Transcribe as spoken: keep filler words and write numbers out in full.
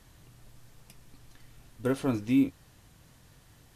preference دي